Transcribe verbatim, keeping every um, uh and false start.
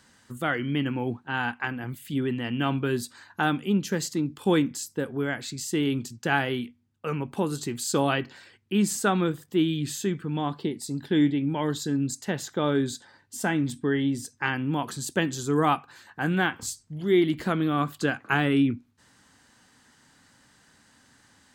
very minimal uh, and, and few in their numbers. Um, interesting point that we're actually seeing today on the positive side is some of the supermarkets, including Morrison's, Tesco's, Sainsbury's and Marks and Spencer's are up, and that's really coming after a